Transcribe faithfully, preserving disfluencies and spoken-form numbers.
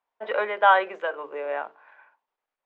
Bence öyle daha güzel oluyor ya.